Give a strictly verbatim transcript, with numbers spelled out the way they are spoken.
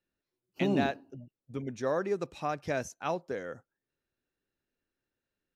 and hmm. that the majority of the podcasts out there